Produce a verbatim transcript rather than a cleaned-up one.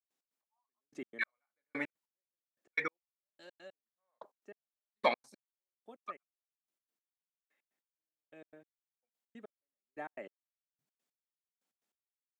จริงนะเออเออสองโคตรเจ๋งเออที่แบบได้